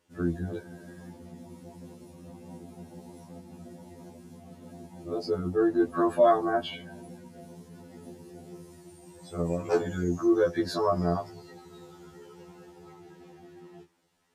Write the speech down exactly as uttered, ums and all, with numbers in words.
Very good. That's a very good profile match. So I'm ready to glue that piece on now.